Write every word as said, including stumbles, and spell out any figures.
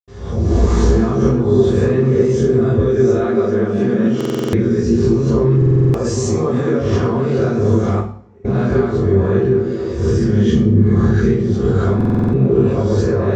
Ja, von Großfan gestern heute gesagt, also wir haben viel Menschen, die sich zukommen. Es ist immer wieder erstaunlich, an Programm, also wie heute, dass die Menschen ein konkretes Programm und auch aus der